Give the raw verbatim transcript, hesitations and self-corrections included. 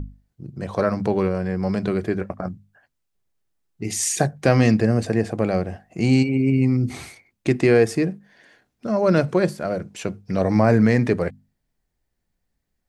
mejorar un poco en el momento que estoy trabajando. Exactamente, no me salía esa palabra. ¿Y qué te iba a decir? No, bueno, después, a ver, yo normalmente, por ejemplo,